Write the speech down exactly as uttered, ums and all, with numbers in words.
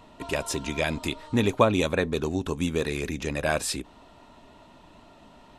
piazze giganti nelle quali avrebbe dovuto vivere e rigenerarsi.